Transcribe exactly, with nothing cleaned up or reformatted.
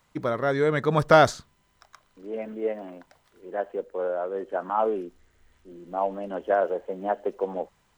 Y para Radio M, ¿cómo estás? Bien, bien. Gracias por haber llamado y, y más o menos ya reseñaste cómo